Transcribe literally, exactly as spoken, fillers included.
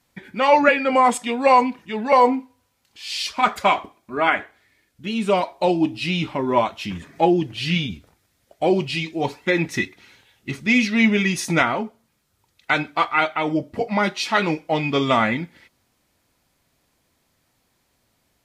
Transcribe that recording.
Now Rain the Mask, you're wrong. You're wrong. Shut up. Right. These are O G Huaraches. O G. O G authentic. If these re-release now, and I, I, I will put my channel on the line.